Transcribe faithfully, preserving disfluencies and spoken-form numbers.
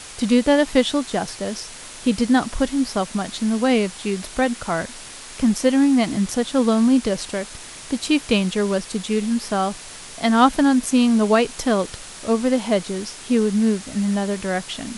To do that official justice, he did not put himself much in the way of Jude's bread cart, considering that in such a lonely district the chief danger was to Jude himself, and often on seeing the white tilt over the hedges he would move in another direction.